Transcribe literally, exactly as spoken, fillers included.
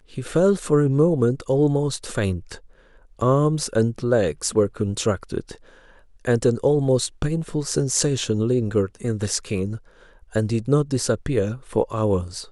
He felt for a moment almost faint. Arms and legs were contracted, and an almost painful sensation lingered in the skin and did not disappear for hours.